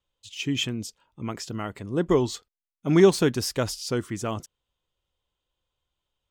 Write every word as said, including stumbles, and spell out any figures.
institutions amongst American liberals, and we also discussed Sophie's article.